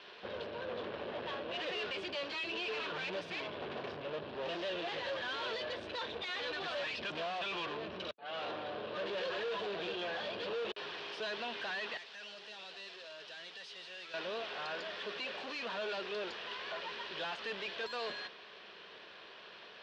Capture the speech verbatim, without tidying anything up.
बेसी डेंजर नहीं है क्या पॉइंट उससे मतलब डेंजर है तो एकदम करेक्ट একটার মধ্যে আমাদের জার্নিটা শেষ হয়ে গেল আর সত্যি খুবই ভালো লাগলো লাস্টের দিকটা তো